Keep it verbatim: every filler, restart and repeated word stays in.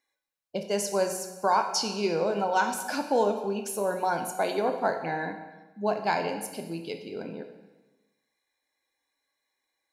If this was brought to you in the last couple of weeks or months by your partner, what guidance could we give you in your